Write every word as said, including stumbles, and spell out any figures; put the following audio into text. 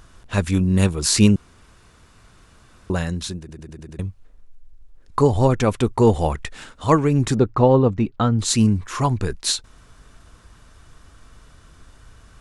Have you never seen lands in the cohort after cohort, hurrying to the call of the unseen trumpets?